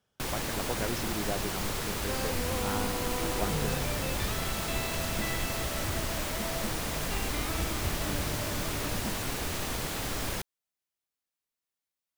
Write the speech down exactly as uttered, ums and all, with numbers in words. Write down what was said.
per la poca visibilidad, digamos, que ofrece a Wanted.